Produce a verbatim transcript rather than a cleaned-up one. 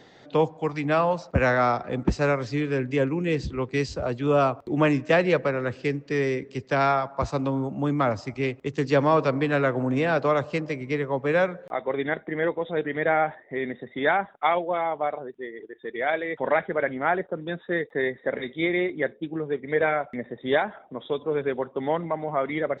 Todos coordinados para empezar a recibir del día lunes lo que es ayuda humanitaria para la gente que está pasando muy mal. Así que este es el llamado también a la comunidad, a toda la gente que quiere cooperar. A coordinar primero cosas de primera eh, necesidad, agua, barras de, de cereales, forraje para animales también se, se, se requiere y artículos de primera necesidad. Nosotros desde Puerto Montt vamos a abrir a partir